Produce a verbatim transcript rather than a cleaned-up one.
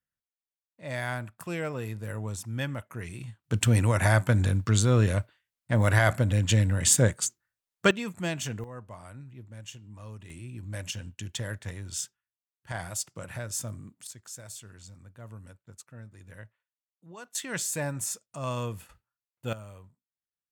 And clearly there was mimicry between what happened in Brasilia and what happened in January sixth. But you've mentioned Orban, you've mentioned Modi, you've mentioned Duterte, who's passed but has some successors in the government that's currently there. What's your sense of the